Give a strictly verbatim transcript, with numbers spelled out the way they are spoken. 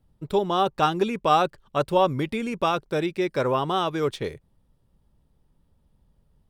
ગ્રંથોમાં કાંગલીપાક અથવા મીટીલીપાક તરીકે કરવામાં આવ્યો છે.